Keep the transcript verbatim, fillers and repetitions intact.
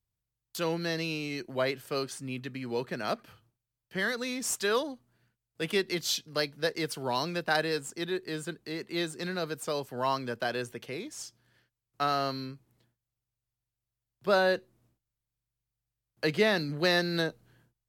so many white folks need to be woken up. Apparently, still, like it, it's like that. It's wrong that that is. It is. It is in and of itself wrong that that is the case. Um. But again, when